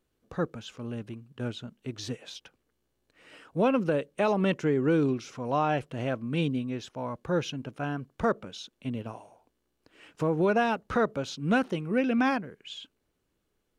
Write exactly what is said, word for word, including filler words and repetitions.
purpose for living doesn't exist. One of the elementary rules for life to have meaning is for a person to find purpose in it all. For without purpose, nothing really matters.